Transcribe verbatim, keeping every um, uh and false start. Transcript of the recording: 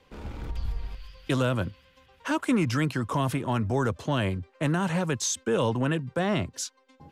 eleven. How can you drink your coffee on board a plane and not have it spilled when it banks?